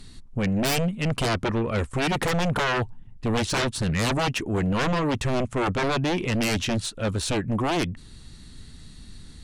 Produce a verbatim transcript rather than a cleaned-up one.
When men and capital are free to come and go, the results in average or normal return for ability and agents of a certain grade.